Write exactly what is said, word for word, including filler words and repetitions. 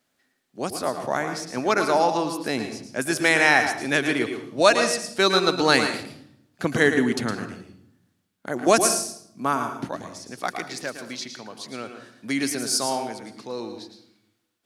What's our price? And what is all those things? As this man asked in that video, what is fill in the blank compared to eternity? All right, what's my price? And if I could just have Felicia come up, she's going to lead us in a song as we close.